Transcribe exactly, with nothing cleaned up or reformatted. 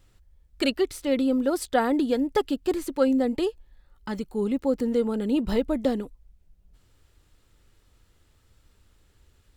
Cricket స్టేడియంలో stand ఎంత కిక్కిరిసిపోయిందంటే, అది కూలిపోతుందేమోనని భయపడ్డాను.